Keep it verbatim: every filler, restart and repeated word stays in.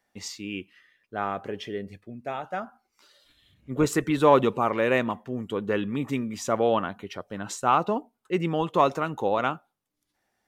sì, la precedente puntata. In questo episodio parleremo appunto del meeting di Savona che c'è appena stato e di molto altro ancora